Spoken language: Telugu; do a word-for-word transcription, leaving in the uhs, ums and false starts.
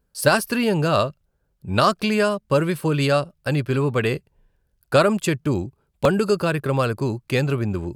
శాస్త్రీయంగా నాక్లియా పర్విఫోలియా అని పిలువబడే కరమ్ చెట్టు పండుగ కార్యక్రమాలకు కేంద్ర బిందువు.